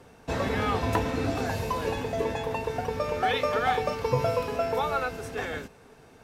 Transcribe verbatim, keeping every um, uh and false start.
Ready? All right. Falling up the stairs.